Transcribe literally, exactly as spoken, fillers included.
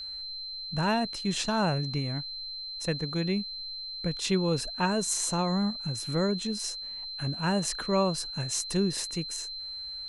"That you shall, dear," said the goody, but she was as sour as verjuice and as cross as two sticks.